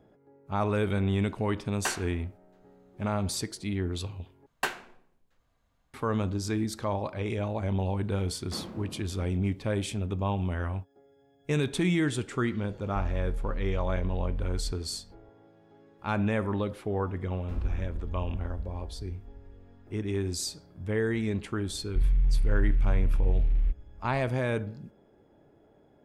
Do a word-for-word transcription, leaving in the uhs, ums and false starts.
I live in Unicoi, Tennessee, and I'm sixty years old. From a disease called A L amyloidosis, which is a mutation of the bone marrow. In the two years of treatment that I had for A L amyloidosis, I never looked forward to going to have the bone marrow biopsy. It is very intrusive, it's very painful. I have had